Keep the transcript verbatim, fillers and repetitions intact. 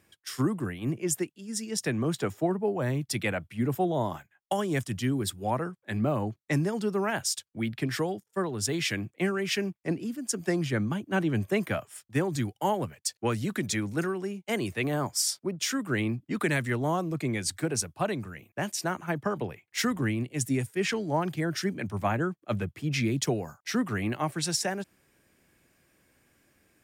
TruGreen is the easiest and most affordable way to get a beautiful lawn. All you have to do is water and mow, and they'll do the rest. Weed control, fertilization, aeration, and even some things you might not even think of. They'll do all of it, while you can do literally anything else. With TruGreen, you can have your lawn looking as good as a putting green. That's not hyperbole. TruGreen is the official lawn care treatment provider of the P G A Tour. TruGreen offers a sanitary...